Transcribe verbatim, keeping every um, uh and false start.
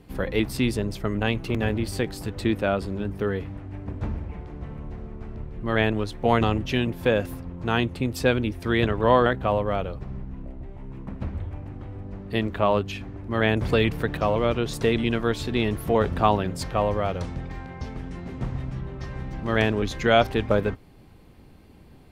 for eight seasons from nineteen ninety-six to two thousand three. Moran was born on June fifth, nineteen seventy-three in Aurora, Colorado. In college, Moran played for Colorado State University in Fort Collins, Colorado. Moran was drafted by the